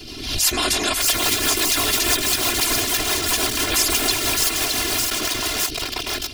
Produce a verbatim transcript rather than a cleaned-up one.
Smart enough to understand